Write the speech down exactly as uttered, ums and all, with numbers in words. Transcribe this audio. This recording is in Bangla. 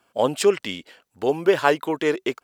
অঞ্চলটি বোম্বে হাইকোর্টের একটি